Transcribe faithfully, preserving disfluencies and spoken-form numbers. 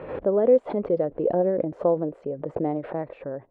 The letters hinted at the utter insolvency of this manufacturer.